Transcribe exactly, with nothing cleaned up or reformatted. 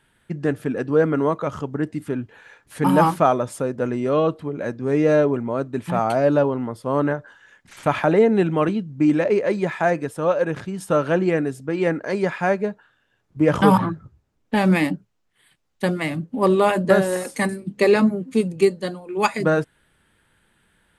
جدا في الأدوية من واقع خبرتي في ال- في اه. اللف على الصيدليات والأدوية والمواد أك- الفعالة والمصانع. فحاليا المريض بيلاقي أي حاجة، سواء رخيصة غالية نسبيا، أي حاجة اه. بياخدها. تمام. تمام والله، ده بس كان كلام مفيد جدا، والواحد بس